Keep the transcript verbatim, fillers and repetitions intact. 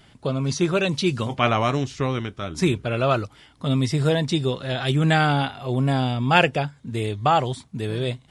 Cuando mis hijos eran chicos... O para lavar un straw de metal. Sí, para lavarlo. Cuando mis hijos eran chicos, eh, hay una, una marca de bottles de bebé